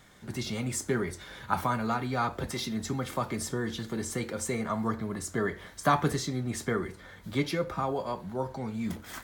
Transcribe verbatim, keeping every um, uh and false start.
petition any spirits. I find a lot of y'all petitioning too much fucking spirits just for the sake of saying I'm working with a spirit. Stop petitioning these spirits. Get your power up. Work on you.